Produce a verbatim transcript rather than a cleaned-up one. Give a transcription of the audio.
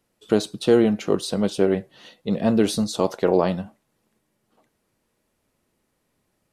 Presbyterian Church Cemetery in Anderson, South Carolina.